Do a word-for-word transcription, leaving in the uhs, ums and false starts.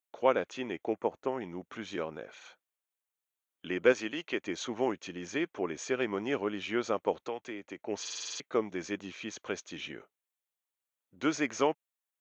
croix latine et comportant une ou plusieurs nefs. Les basiliques étaient souvent utilisés pour les cérémonies religieuses importantes et étaient considérés comme des édifices prestigieux. Deux exemples